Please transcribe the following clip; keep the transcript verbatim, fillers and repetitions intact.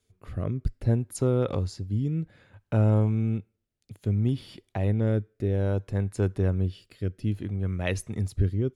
Crump-Tänze aus Wien. Ähm, für mich einer der Tänze, der mich kreativ irgendwie am meisten inspiriert.